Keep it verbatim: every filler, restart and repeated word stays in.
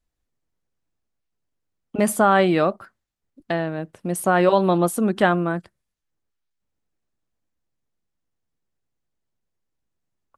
Mesai yok. Evet, mesai olmaması mükemmel.